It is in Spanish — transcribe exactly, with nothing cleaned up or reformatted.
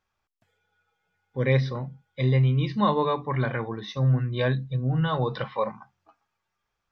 Por eso, el leninismo aboga por la revolución mundial en una u otra forma.